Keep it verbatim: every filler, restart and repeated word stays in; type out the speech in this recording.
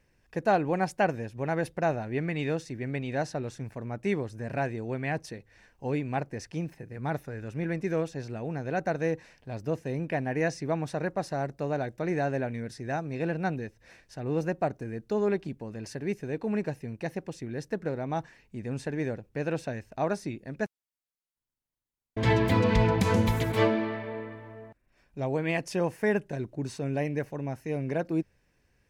¿Qué tal? Buenas tardes, buena vesprada, bienvenidos y bienvenidas a los informativos de Radio U M H. Hoy, martes quince de marzo de dos mil veintidós, es la una de la tarde, las doce en Canarias y vamos a repasar toda la actualidad de la Universidad Miguel Hernández. Saludos de parte de todo el equipo del servicio de comunicación que hace posible este programa y de un servidor, Pedro Sáez. Ahora sí, empezamos. La U M H oferta el curso online de formación gratuita